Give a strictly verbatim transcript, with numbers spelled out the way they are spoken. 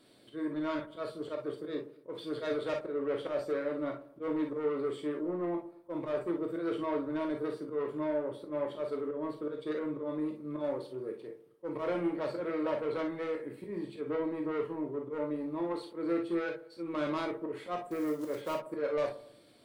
milion șase sute șaptezeci și trei mii opt sute șaizeci și șapte virgulă șase în două mii douăzeci și unu, comparativ cu treizeci și nouă de milioane trei sute douăzeci și nouă mii o sută nouăzeci și șase virgulă unsprezece în două mii nouăsprezece. Comparând încasările la persoanele fizice două mii douăzeci și unu cu două mii nouăsprezece, sunt mai mari cu șapte virgulă șapte la sută.